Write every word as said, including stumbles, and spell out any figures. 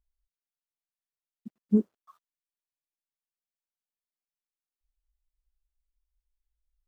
Hı.